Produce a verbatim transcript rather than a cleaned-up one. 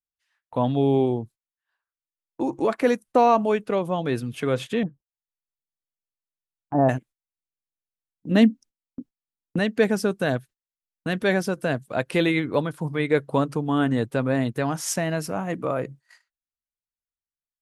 Como o o aquele Thor, Amor e Trovão mesmo, tu chegou a assistir? É. Nem nem perca seu tempo, nem perca seu tempo. Aquele Homem-Formiga Quantumania também, tem umas cenas, ai boy.